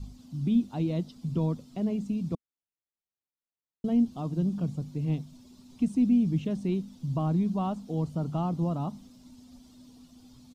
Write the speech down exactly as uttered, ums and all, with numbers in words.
B I H dot N I C dot online आवेदन कर सकते हैं। किसी भी विषय से बारहवीं पास और सरकार द्वारा